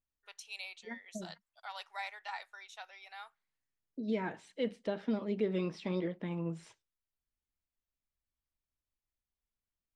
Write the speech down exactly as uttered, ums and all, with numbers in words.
of teenagers that are like ride or die for each other, you know? Yes, it's definitely giving Stranger Things.